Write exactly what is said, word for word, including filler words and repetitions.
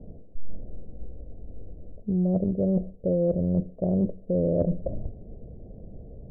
моргенштерн концерт.